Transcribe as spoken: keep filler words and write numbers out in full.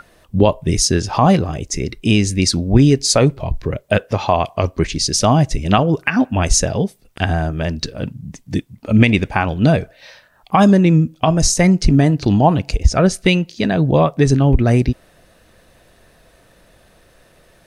What this has highlighted is this weird soap opera at the heart of British society. And I will out myself, um, and uh, the, many of the panel know, I'm an I'm a sentimental monarchist. I just think, you know what, there's an old lady